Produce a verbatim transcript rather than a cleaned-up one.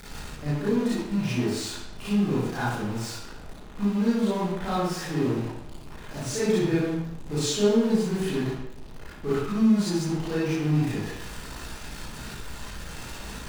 and go to Aegeus, king of Athens, who lives on Pallas Hill, and say to him, the stone is lifted, but whose is the pledge beneath it?